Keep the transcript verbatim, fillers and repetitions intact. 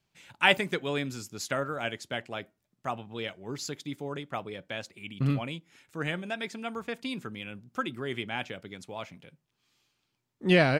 I think that Williams is the starter. I'd expect like probably at worst sixty forty, probably at best eighty twenty mm-hmm. for him. And that makes him number fifteen for me in a pretty gravy matchup against Washington. Yeah,